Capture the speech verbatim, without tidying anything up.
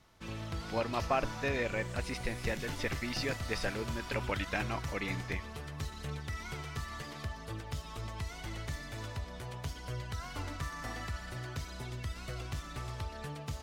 Forma parte de Red Asistencial del Servicio de Salud Metropolitano Oriente.